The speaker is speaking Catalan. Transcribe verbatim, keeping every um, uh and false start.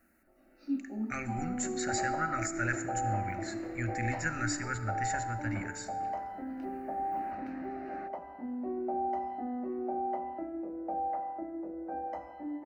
Alguns s'assemblen als telèfons mòbils i utilitzen les seves mateixes bateries.